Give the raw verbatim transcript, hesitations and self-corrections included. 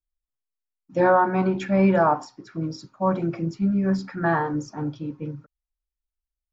There are many trade-offs between supporting continuous commands and keeping.